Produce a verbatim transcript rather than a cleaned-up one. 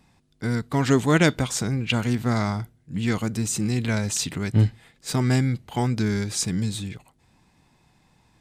Euh, quand je vois la personne, j'arrive à lui redessiner la silhouette, mmh. sans même prendre de ses mesures.